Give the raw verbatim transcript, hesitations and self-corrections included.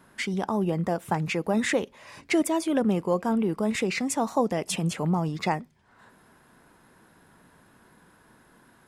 十亿澳元的反制关税，这加剧了美国钢铝关税生效后的全球贸易战。